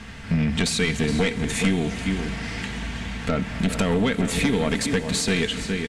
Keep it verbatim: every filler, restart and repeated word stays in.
and just see if they're wet with fuel. But if they were wet with fuel, I'd expect to see it